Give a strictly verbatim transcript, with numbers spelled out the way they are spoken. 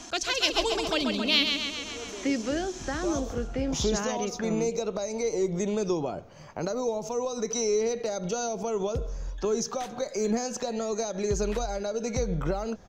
ก็ใช่ไงเขาเป็นคนอย่างนี้ไงТы был самым крутым шариком. Spin नहीं कर पाएंगे एक दिन में दो बार। एंड अभी ऑफर वॉल देखिए, ये है टैप जॉय ऑफर वॉल। तो इसको आपको इनहेंस करना होगा एप्लीकेशन को। एंड अभी देखिए ग्रांड